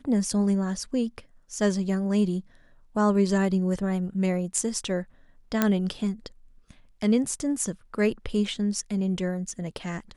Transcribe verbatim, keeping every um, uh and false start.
witness only last week, says a young lady, while residing with my married sister down in Kent. An instance of great patience and endurance in a cat.